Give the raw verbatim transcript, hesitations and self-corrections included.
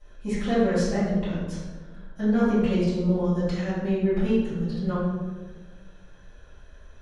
He's clever as anecdotes, and nothing pleased him more than to have me repeat them at anon.